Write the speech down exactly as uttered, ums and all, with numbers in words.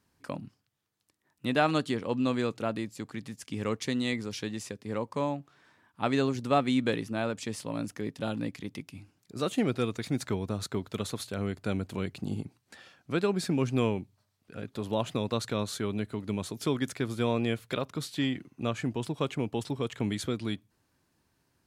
Nedávno tiež obnovil tradíciu kritických ročeniek zo šesťdesiatych rokov a vydal už dva výbery z najlepšej slovenskej literárnej kritiky. Začneme teda technickou otázkou, ktorá sa vzťahuje k téme tvojej knihy. Vedel by si možno, je to zvláštna otázka asi od niekoho, kto má sociologické vzdelanie, v krátkosti našim poslucháčom a poslucháčkom vysvetliť,